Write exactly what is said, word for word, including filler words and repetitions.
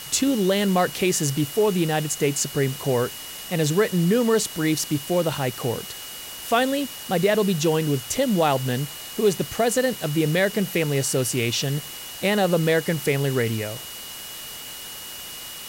two landmark cases before the United States Supreme Court and has written numerous briefs before the High Court. Finally, my dad will be joined with Tim Wildman, who is the president of the American Family Association and of American Family Radio.